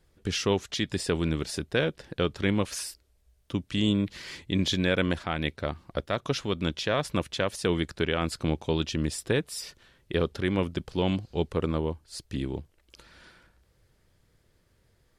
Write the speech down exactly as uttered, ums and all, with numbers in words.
Пішов вчитися в університет і отримав ступінь інженера-механіка, а також водночас навчався у Вікторіанському коледжі мистецтв і отримав диплом оперного співу.